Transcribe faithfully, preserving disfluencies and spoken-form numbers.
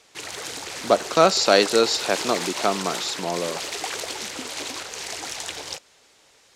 But class sizes have not become much smaller.